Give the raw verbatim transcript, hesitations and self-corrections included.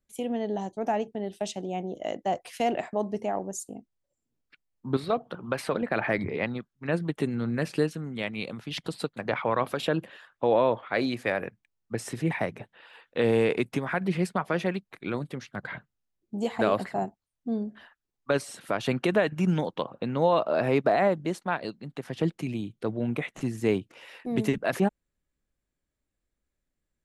كتير من اللي هتعود عليك من الفشل، يعني ده كفاية الإحباط بتاعه بس يعني. بالظبط. بس اقول لك على حاجه، يعني بمناسبه انه الناس لازم، يعني مفيش قصه نجاح وراها فشل. هو اه حقيقي فعلا. بس في حاجه، اه انت محدش هيسمع فشلك لو انت مش ناجحه. دي ده حقيقة اصلا. فعلا. مم. بس فعشان كده دي النقطة، ان هو هيبقى قاعد بيسمع انت فشلت ليه، طب ونجحت ازاي. مم. بتبقى فيها